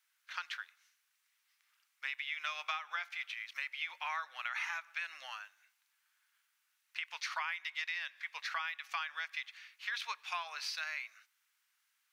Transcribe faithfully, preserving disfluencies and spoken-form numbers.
country. Maybe you know about refugees. Maybe you are one or have been one. People trying to get in, people trying to find refuge. Here's what Paul is saying.